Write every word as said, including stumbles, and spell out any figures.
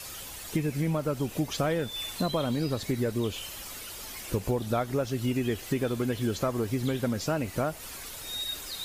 και σε τμήματα του Cookshire να παραμείνουν στα σπίτια τους. Το Port Douglas έχει ήδη δεχτεί εκατόν πενήντα χιλιοστά βροχής μέχρι τα μεσάνυχτα